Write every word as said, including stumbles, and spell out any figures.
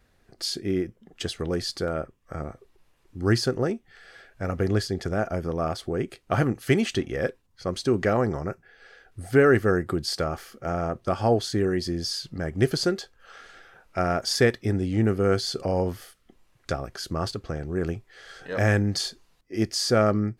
it just released uh, uh, recently, and I've been listening to that over the last week. I haven't finished it yet, so I'm still going on it. Very, very good stuff. Uh, the whole series is magnificent, uh, set in the universe of Dalek's master plan, really. Yep. And it's um,